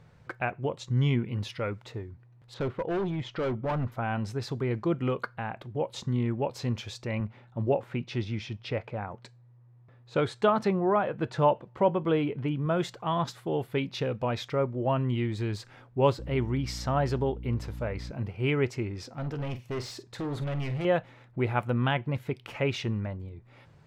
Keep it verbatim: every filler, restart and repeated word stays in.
at what's new in Strobe two. So for all you Strobe one fans, this will be a good look at what's new, what's interesting, and what features you should check out. So starting right at the top, probably the most asked for feature by Strobe one users was a resizable interface, and here it is. Underneath this tools menu here, we have the magnification menu.